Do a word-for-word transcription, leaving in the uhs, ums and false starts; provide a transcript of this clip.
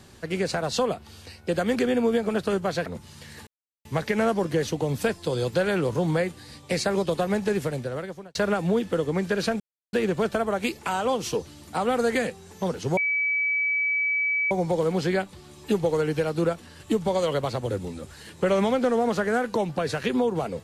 aquí que Sara Sola, que también que viene muy bien con esto de pasajeros. Más que nada porque su concepto de hoteles, los roommates, es algo totalmente diferente. La verdad que fue una charla muy, pero que muy interesante. Y después estará por aquí Alonso. ¿A hablar de qué? Hombre, supongo un poco de música y un poco de literatura y un poco de lo que pasa por el mundo. Pero de momento nos vamos a quedar con paisajismo urbano.